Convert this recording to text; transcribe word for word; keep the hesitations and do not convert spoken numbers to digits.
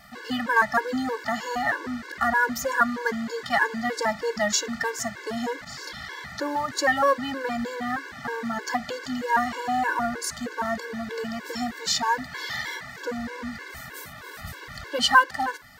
भीड़ भड़ाका भी नहीं होता है, आराम से हम मंदिर के अंदर जाके दर्शन कर सकते हैं। तो चलो अभी मैंने ना माथा टेक लिया है और उसके बाद हम लोग ले लेते हैं प्रसाद। तो प्रसाद का